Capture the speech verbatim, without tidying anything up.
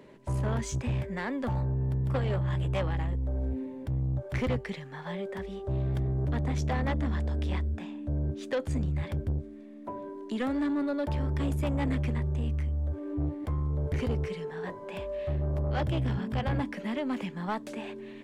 そうして何度も声を上げて笑う。くるくる回るたび、私とあなたは溶け合って一つになる。いろんなものの境界線がなくなっていく。くるくる回って、わけがわからなくなるまで回って